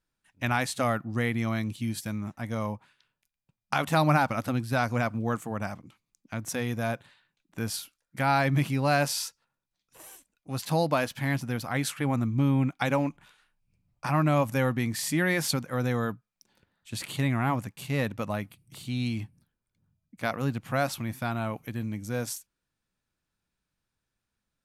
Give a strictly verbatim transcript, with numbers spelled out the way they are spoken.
and I start radioing Houston. I go, I would tell him what happened. I'll tell him exactly what happened, word for what happened. I'd say that this guy, Mickey Less, was told by his parents that there was ice cream on the moon. I don't, I don't know if they were being serious or or they were just kidding around with the kid, but like he got really depressed when he found out it didn't exist.